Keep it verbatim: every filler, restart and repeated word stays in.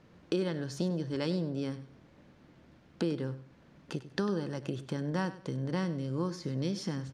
eran los indios de la India, pero que toda la cristiandad tendrá negocio en ellas,